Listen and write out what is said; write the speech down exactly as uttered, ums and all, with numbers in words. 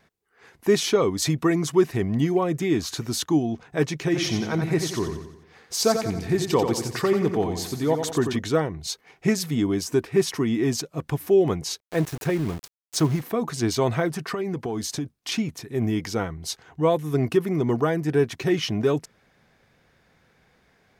This shows he brings with him new ideas to the school, education and history. Second, his job is to train the boys for the Oxbridge exams. His view is that history is a performance, entertainment, so he focuses on how to train the boys to cheat in the exams, rather than giving them a rounded education they'll